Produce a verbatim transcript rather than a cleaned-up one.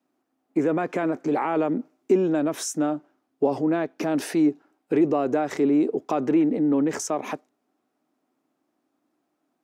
إذا ما كانت للعالم إلنا نفسنا، وهناك كان في رضا داخلي وقادرين إنه نخسر حتى